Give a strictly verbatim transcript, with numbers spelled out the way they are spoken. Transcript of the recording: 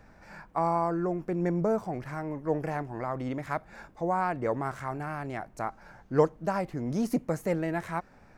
ลงเป็นเมมเบอร์ของทางโรงแรมของเราดีไหมครับเพราะว่าเดี๋ยวมาคราวหน้าเนี่ยจะลดได้ถึง ยี่สิบเปอร์เซ็นต์ เลยนะครับ